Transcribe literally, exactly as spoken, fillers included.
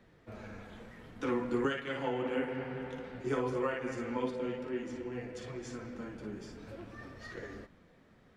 The, the record holder. He holds the records in the most thirty-threes. He ran twenty-seven thirty-threes. It's crazy.